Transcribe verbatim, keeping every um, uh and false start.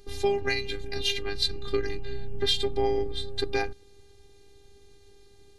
a full range of instruments including crystal bowls, Tibetan